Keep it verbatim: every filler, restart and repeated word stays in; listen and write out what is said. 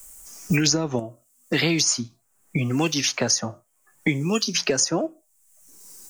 Nous avons réussi une modification. Une modification